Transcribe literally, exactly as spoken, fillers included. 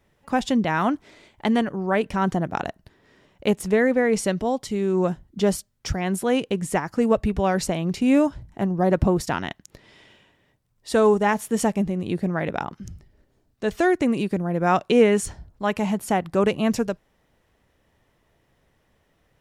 question down and then write content about it. It's very, very simple to just translate exactly what people are saying to you and write a post on it. So that's the second thing that you can write about. The third thing that you can write about is, like I had said, go to answer the